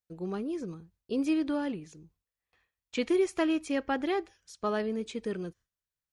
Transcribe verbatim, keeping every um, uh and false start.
гуманизма – индивидуализм. Четыре столетия подряд, с половины четырнадцатого